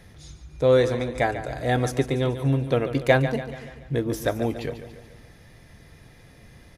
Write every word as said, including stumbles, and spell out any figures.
Todo eso me encanta. Además que tenga como un tono picante, me gusta mucho.